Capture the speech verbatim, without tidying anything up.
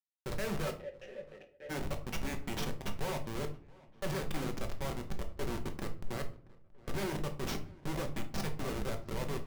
Ezzel erőszakos lépések valahol ezerkilencszázharmincas körül kötnek, az erőszakos nyugati szekularizáció adott